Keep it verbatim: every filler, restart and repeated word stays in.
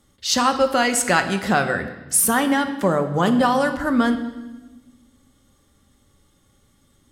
Shopify's got you covered. Sign up for a one dollar per month.